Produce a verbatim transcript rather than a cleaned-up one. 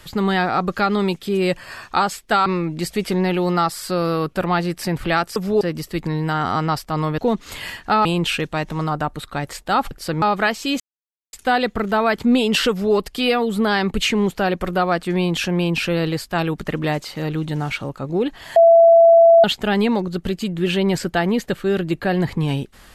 Собственно, мы об экономике, о том, действительно ли у нас тормозится инфляция, вот, действительно она становится меньше, поэтому надо опускать ставку. В России стали продавать меньше водки, узнаем, почему стали продавать меньше, меньше ли стали употреблять люди наш алкоголь. В нашей стране могут запретить движение сатанистов и радикальных ней.